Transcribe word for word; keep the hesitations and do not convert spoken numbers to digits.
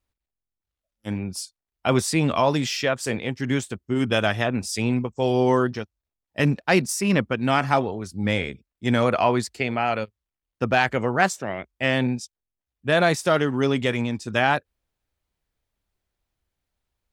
And I was seeing all these chefs and introduced to food that I hadn't seen before. Just, and I'd seen it, but not how it was made. You know, it always came out of the back of a restaurant. And then I started really getting into that.